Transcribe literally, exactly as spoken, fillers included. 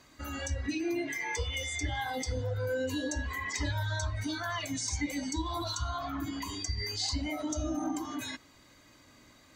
C'est moi, c'est moi.